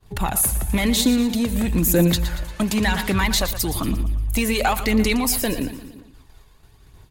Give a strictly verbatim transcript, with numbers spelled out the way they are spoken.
Europas. Menschen, die wütend sind und die nach Gemeinschaft suchen, die sie auf den Demos finden.